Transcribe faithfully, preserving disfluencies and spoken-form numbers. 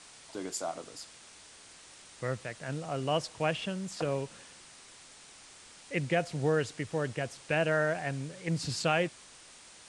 dig us out of this. Perfect. And a last question. So it gets worse before it gets better, and in society